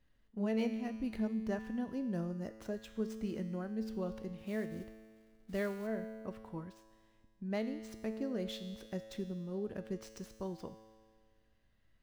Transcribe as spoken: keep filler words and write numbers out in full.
When it had become definitely known that such was the enormous wealth inherited, there were, of course, many speculations as to the mode of its disposal.